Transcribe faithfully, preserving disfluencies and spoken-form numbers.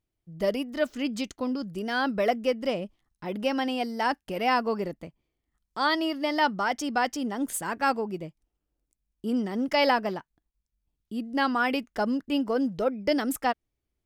ದರಿದ್ರ ಫ್ರಿಡ್ಜ್ ಇಟ್ಕೊಂಡು ದಿನಾ ಬೆಳಗ್ಗೆದ್ರೆ ಅಡ್ಗೆಮನೆಯೆಲ್ಲ ಕೆರೆ ಆಗೋಗಿರತ್ತೆ, ಆ ನೀರ್ನೆಲ್ಲ ಬಾಚಿ ಬಾಚಿ ನಂಗ್ ಸಾಕಾಗೋಗಿದೆ, ಇನ್ ನನ್ಕೈಲಾಗಲ್ಲ. ಇದ್ನ ಮಾಡಿದ್ ಕಂಪ್ನಿಗೊಂದ್ ದೊಡ್ಡ್ ನಮ್ಸ್ಕಾರ!